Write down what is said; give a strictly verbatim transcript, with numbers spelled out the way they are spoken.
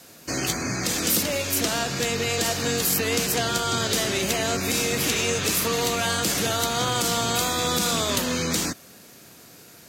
Tick-tock, baby, let the stays on. Let me help you heal before I'm gone.